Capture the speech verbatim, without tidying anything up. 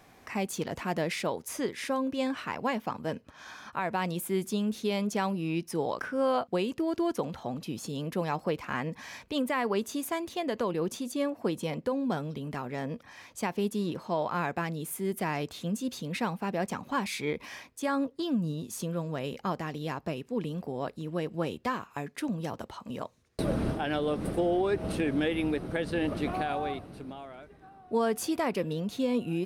开启了他的首次双边海外访问。阿尔巴尼斯今天将与佐科维多多总统举行重要会谈，并在为期三天的逗留期间会见东盟领导人。下飞机以后，阿尔巴尼斯在停机坪上发表讲话时，将印尼形容为澳大利亚北部邻国一位伟大而重要的朋友。And I look forward to meeting with President Jokowi tomorrow. 我期待着明天与